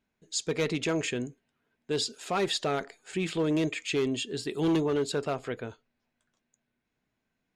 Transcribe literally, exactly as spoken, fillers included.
Spaghetti Junction, this five-stack, free-flowing interchange is the only one in South Africa.